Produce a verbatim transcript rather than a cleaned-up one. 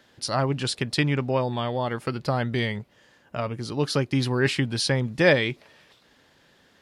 So I would just continue to boil my water for the time being, uh, because it looks like these were issued the same day.